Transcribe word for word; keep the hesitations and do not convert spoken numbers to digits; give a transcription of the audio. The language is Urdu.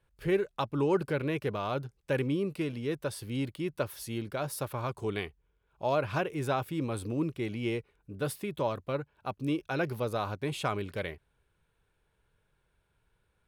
پھر اپ لوڈ کرنے کے بعد ترمیم کے لیے تصویر کی تفصیل کا صفحہ کھولیں اور ہر اضافی مضمون کے لیے دستی طور پر اپنی الگ وضاحتیں شامل کریں۔